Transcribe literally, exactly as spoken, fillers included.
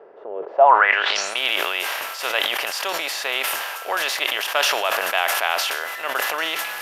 accelerator immediately so that you can still be safe or just get your special weapon back faster. Number three,